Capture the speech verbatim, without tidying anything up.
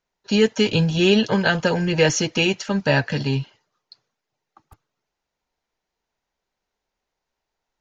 Er studierte in Yale und an der Universität von Berkeley.